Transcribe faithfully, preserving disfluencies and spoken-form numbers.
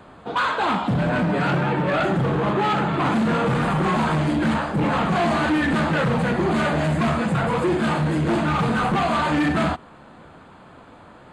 Mata! Una